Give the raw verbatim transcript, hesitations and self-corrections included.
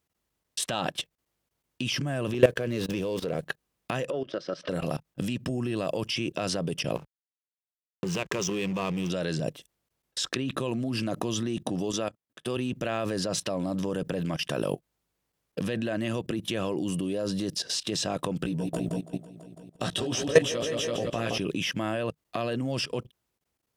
Stáť! Išmael vyľakane zdvihol zrak. Aj ovca sa strhla, vypúlila oči a zabečala. Zakazujem vám ju zarezať, skríkol muž na kozlíku voza, ktorý práve zastal na dvore pred maštaľou. Vedľa neho pritiahol úzdu jazdec s tesákom pri boku. A to už prečo? Popáčil Išmael, ale nôž od...